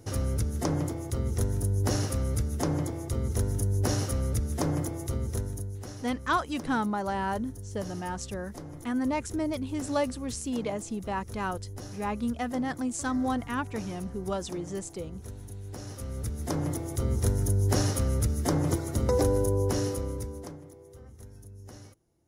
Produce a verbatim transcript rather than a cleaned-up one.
"Then out you come, my lad," said the master, and the next minute his legs were seed as he backed out, dragging evidently someone after him who was resisting.